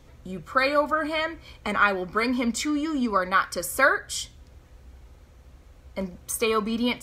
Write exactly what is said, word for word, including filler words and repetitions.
You pray over him, and I will bring him to you. You are not to search. And stay obedient